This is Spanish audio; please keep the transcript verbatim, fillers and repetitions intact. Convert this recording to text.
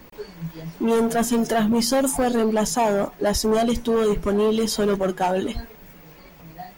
Mientras el transmisor fue reemplazado, la señal estuvo disponible solo por cable.